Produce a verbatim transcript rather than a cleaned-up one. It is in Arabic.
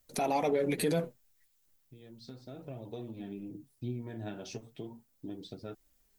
بتاع العربي قبل كده؟ هي مسلسلات رمضان يعني في منها أنا شفته من مسلسلات